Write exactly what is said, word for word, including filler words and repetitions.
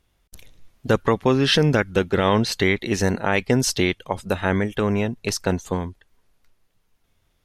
The proposition that the ground state is an eigenstate of the Hamiltonian is confirmed.